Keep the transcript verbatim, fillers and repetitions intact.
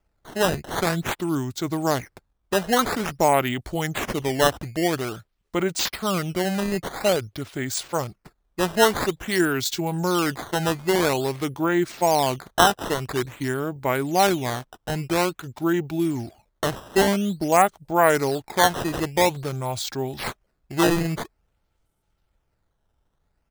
Clay sends through to the right. The horse's body points to the left border, but it's turned only its head to face front. The horse appears to emerge from a veil of the gray fog, accented here by lilac and dark gray-blue. A thin black bridle crosses above the nostrils, reins